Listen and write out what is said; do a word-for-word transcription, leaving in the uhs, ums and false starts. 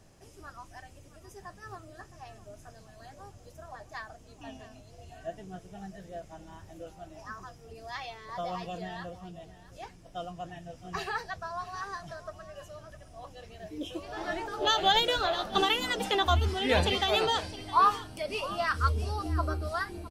Ini cuma off air gitu-gitu sih, tapi alhamdulillah kayak endorsement dan lain-lain tuh justru lancar di pandemi ini. Berarti masukkan lancar ya karena endorsement ya? Alhamdulillah ya, ada aja. Ketolong karena endorsement ya? Ya? Ketolong karena endorsement ya? Ketolong lah, teman-teman juga semua masih ketolong gara-gara itu. Mbak, boleh dong, kemarin kan habis kena covid, boleh dong ceritanya Mbak? Oh, jadi iya aku kebetulan